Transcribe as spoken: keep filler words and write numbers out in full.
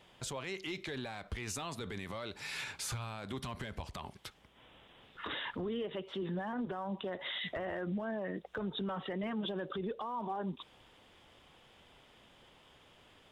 soirée et que la présence de bénévoles sera d'autant plus importante. Oui, effectivement. Donc, euh, moi, comme tu le mentionnais, moi, j'avais prévu, ah, oh, on va avoir une